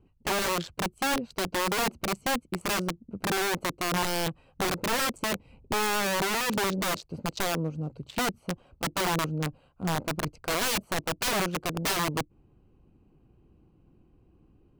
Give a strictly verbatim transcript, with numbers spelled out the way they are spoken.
Ты можешь прийти, что-то узнать, спросить и сразу применить это на мероприятии. И не нужно ждать, что сначала нужно отучиться, потом нужно а, попрактиковаться, а потом уже когда-нибудь